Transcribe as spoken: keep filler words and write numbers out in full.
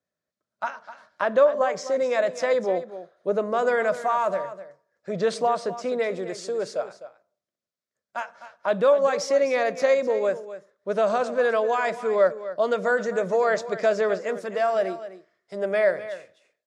I, I don't like sitting at a table with a mother and a father who just lost a teenager to suicide. I, I don't like sitting at a table with, with a husband and a wife who are on the verge of divorce because there was infidelity in the marriage.